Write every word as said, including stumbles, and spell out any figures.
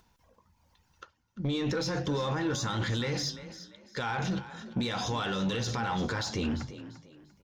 Mientras actuaba en Los Ángeles, Carl viajó a Londres para un casting.